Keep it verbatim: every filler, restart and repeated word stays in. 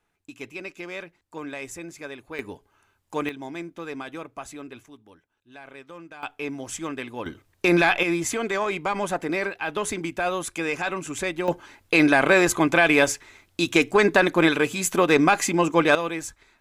y que tiene que ver con la esencia del juego, con el momento de mayor pasión del fútbol, la redonda emoción del gol. En la edición de hoy vamos a tener a dos invitados que dejaron su sello en las redes contrarias y que cuentan con el registro de máximos goleadores